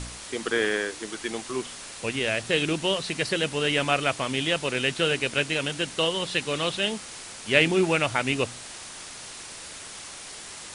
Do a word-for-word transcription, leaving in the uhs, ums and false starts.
siempre, siempre tiene un plus. Oye, a este grupo sí que se le puede llamar la familia por el hecho de que prácticamente todos se conocen y hay muy buenos amigos.